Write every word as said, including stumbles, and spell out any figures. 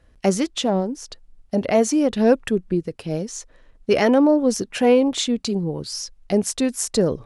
As it chanced, and as he had hoped would be the case, the animal was a trained shooting horse, and stood still,